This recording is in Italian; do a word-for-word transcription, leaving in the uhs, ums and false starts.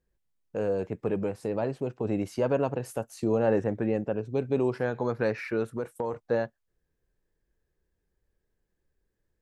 eh, che potrebbero essere vari superpoteri sia per la prestazione, ad esempio diventare super veloce come Flash, super forte.